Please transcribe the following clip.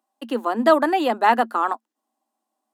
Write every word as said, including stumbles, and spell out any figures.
இன்னைக்கு வந்த உடனே என் பேக காணோம்.